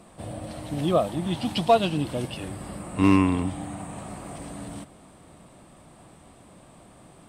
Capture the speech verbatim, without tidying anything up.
이봐, 여기 쭉쭉 빠져주니까 이렇게. 음.